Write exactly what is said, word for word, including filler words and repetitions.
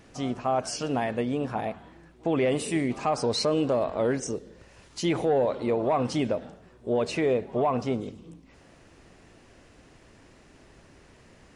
即他吃奶的婴孩，不连续他所生的儿子，既或有忘记的，我却不忘记你。